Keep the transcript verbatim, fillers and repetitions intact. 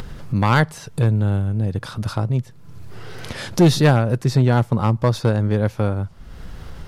maart en uh, nee, dat, dat gaat niet. Dus ja, het is een jaar van aanpassen en weer even